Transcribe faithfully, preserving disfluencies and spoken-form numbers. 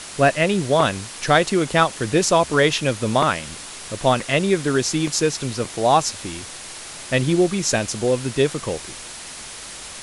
Let any one try to account for this operation of the mind upon any of the received systems of philosophy, and he will be sensible of the difficulty.